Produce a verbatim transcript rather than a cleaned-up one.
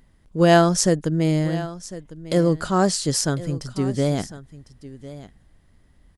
Well, said the man, well, said the man, it'll cost you something to do that.